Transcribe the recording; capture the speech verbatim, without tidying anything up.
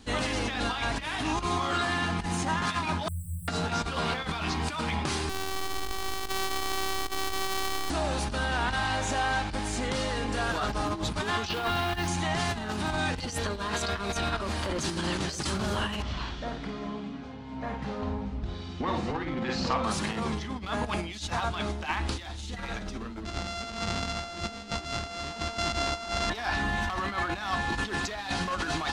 Just the last ounce of hope that his mother was still alive. Where were you this summer, man? Do you remember when you used to have my back? Yeah, yeah, I do remember. Yeah, I remember now. Your dad murdered my